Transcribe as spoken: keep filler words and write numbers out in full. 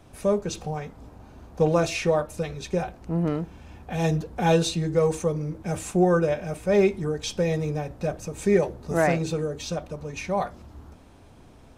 focus point, the less sharp things get. Mm-hmm. And as you go from F four to F eight, you're expanding that depth of field, the right. things that are acceptably sharp.